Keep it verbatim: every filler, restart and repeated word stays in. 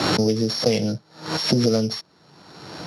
which is in Switzerland.